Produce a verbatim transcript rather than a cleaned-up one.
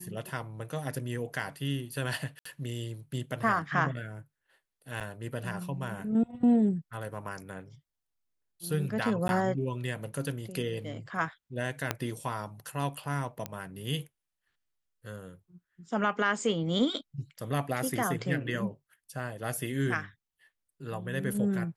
ศีลธรรมมันก็อาจจะมีโอกาสที่ใช่ไหมมีมีปัญค่ะหาเข้าค่ะมาอ่ามีปัญอืหาเข้ามามอะไรประมาณนั้นอืมซึ่งก็ถือว่าดาวสามดวงเนี่ยมันก็จะมีดีเกณฑ์เลยค่ะและการตีความคร่าวๆประมาณนี้เออสำหรับราศีนี้สำหรับราที่ศีสิงห์อกล่าวถึงย่างเดียวใช่ราศีอื่นค่ะเราอืไม่ได้ไปโฟกัส